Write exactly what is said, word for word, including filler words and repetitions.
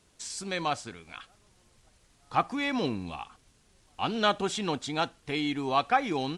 進めまするが、角右衛門はあんな年の違っている若い女